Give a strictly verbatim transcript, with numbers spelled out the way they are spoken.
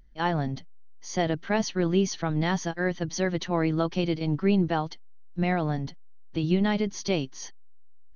Island, said a press release from NASA Earth Observatory located in Greenbelt, Maryland, the United States.